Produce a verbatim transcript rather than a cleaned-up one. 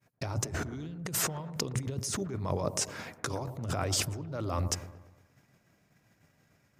Er hatte Höhlen geformt und wieder zugemauert. Grottenreich Wunderland.